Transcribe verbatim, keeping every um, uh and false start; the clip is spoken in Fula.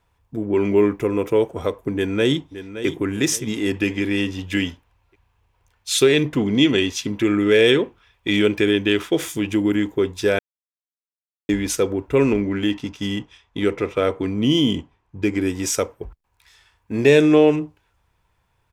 ɓuɓol ngol tolnoto ko hakkunde nayi e ko lesɗi e degereji joyi. So en tugnima e cimtol weeyo e yontere nde fof jogori ko jaawi sabu tolno ngu lekiki yottota ko ni degereji sappo. Nden noon